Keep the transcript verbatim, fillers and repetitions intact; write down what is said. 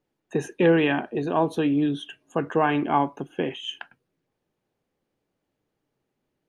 This area is also used for drying out the fish.